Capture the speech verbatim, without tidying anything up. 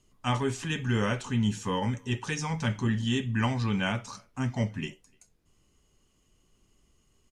Un reflet bleuâtre uniforme et présente un collier blanc jaunâtre incomplet.